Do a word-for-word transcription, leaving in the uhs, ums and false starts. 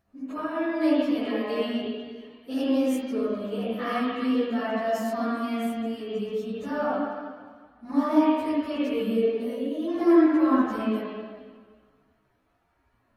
पढ्ने खेलाडी एमएस धोनीले आइपिएलबाट सन्यास लिएदेखि त मलाई क्रिकेट हेर्नै मन पर्दैन।